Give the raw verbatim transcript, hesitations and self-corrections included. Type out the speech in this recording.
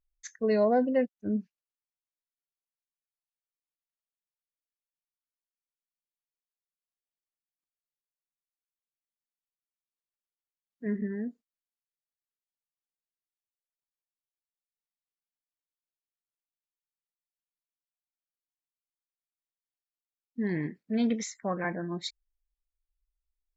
sıkılıyor olabilirsin. Hı hı. Hımm. Ne gibi sporlardan hoş